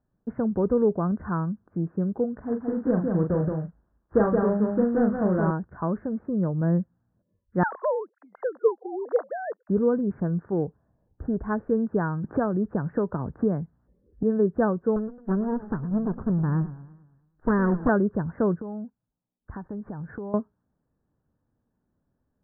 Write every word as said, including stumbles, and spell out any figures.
圣伯多禄广场举行公开接见活动，教宗先问候了朝圣信友们，然后吉罗利神父替他宣讲教理讲授稿件。因为教宗仍有嗓音的困难，在教理讲授中，他分享说，